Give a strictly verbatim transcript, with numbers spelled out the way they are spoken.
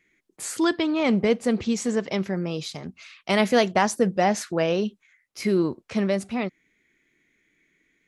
slipping in bits and pieces of information. And I feel like that's the best way to convince parents.